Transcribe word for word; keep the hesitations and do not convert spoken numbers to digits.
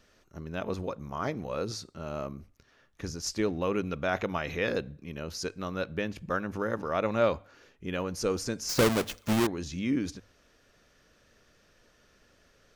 I mean, that was what mine was, um, because it's still loaded in the back of my head, you know, sitting on that bench burning forever. I don't know, you know, and so since so much fear was used,